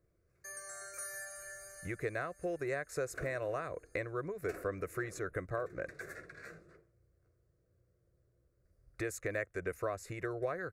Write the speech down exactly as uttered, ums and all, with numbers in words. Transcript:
You can now pull the access panel out and remove it from the freezer compartment. Disconnect the defrost heater wire